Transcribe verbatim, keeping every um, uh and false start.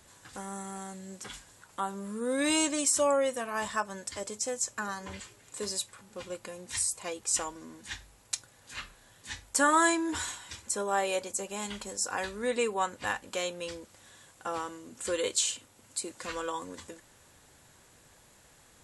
and I'm really sorry that I haven't edited, and this is probably going to take some time till I edit again, because I really want that gaming um, footage to come along with the